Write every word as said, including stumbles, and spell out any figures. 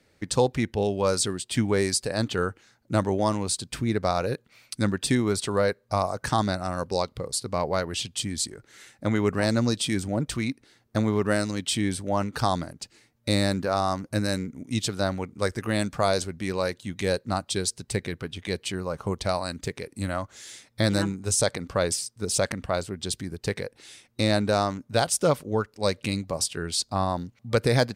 we told people was there was two ways to enter. Number one was to tweet about it. Number two was to write uh, a comment on our blog post about why we should choose you. And we would randomly choose one tweet, and we would randomly choose one comment. And um, and then each of them would, like, the grand prize would be like, you get not just the ticket, but you get your like hotel and ticket, you know. And yeah. then the second prize, the second prize would just be the ticket. And um, that stuff worked like gangbusters. Um, but they had to